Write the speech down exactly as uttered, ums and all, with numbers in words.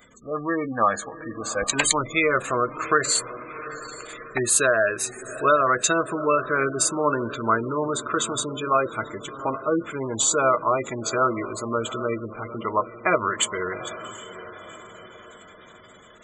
They're really nice, what people say. So this one here from Chris, who says, well, I returned from work early this morning to my enormous Christmas in July package. Upon opening, and sir, I can tell you it was the most amazing package I've ever experienced.